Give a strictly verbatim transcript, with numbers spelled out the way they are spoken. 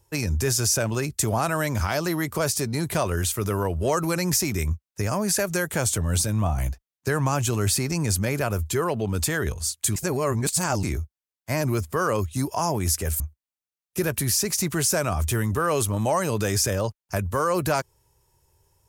and disassembly to honoring highly requested new colors for their award-winning seating, they always have their customers in mind. Their modular seating is made out of durable materials to the you. And with Burrow, you always get get up to sixty percent off during Burrow's Memorial Day sale at burrow dot com.